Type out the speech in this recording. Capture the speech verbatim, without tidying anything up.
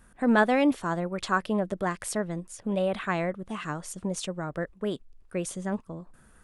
Her mother and father were talking of the black servants whom they had hired with the house of Mister Robert Waite, Grace's uncle.